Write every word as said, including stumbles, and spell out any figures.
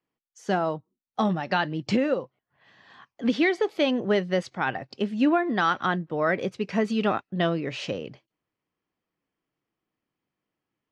So, oh my God, me too. Here's the thing with this product. If you are not on board, it's because you don't know your shade.